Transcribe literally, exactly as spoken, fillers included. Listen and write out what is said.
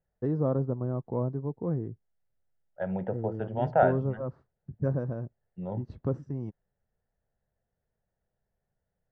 Seis horas da manhã eu acordo e vou correr. É muita força É, a de minha vontade, esposa. né? E Não? tipo assim,